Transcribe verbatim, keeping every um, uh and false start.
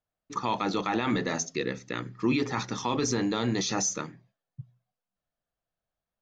کاغذ و قلم به دست گرفتم. روی تخت خواب زندان نشستم.